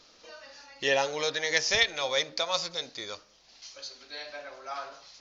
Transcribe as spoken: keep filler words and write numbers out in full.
Y el ángulo tiene que ser noventa más setenta y dos. Pues siempre tienes que regular, ¿no?